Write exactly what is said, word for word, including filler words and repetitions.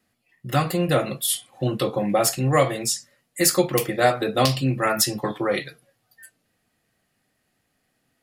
Dunkin' Donuts, junto con Baskin-Robbins, es copropiedad de Dunkin' Brands Incorporated.